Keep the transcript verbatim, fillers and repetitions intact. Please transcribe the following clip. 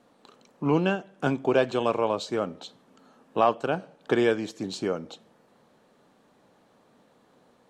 L'una encoratja les relacions, l'altra crea distincions.